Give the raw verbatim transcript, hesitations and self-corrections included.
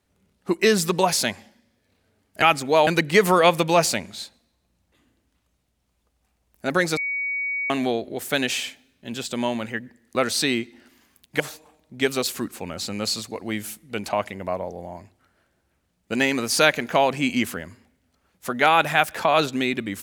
who is the blessing, God's well, and the giver of the blessings. And that brings us on, we'll, we'll finish in just a moment here. Letter C, God gives us fruitfulness, and this is what we've been talking about all along. The name of the second called he Ephraim. For God hath caused me to be